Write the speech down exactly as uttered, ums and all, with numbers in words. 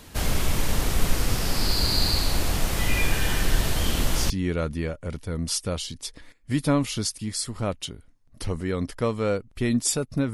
Radia R T M Staszic. Witam wszystkich słuchaczy. To wyjątkowe pięćsetne